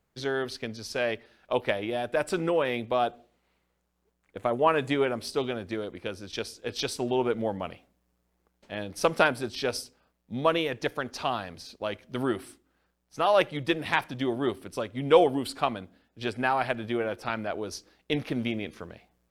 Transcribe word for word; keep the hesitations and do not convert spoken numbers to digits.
reserves can just say, okay, yeah, that's annoying, but if I want to do it, I'm still going to do it because it's just it's just a little bit more money. And sometimes it's just money at different times, like the roof. It's not like you didn't have to do a roof. It's like you know a roof's coming. It's just now I had to do it at a time that was inconvenient for me.